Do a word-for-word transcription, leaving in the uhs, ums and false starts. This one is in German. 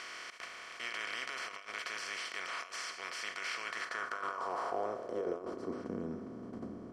Ihre Liebe verwandelte sich in Hass und sie beschuldigte Bellerophon, ihr nachzufühlen.